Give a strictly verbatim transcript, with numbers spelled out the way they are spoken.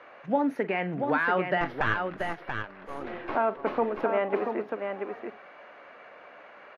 once again once wowed again, their fans. Wowed their fans. Uh, performance of the end, it was, it was, it was,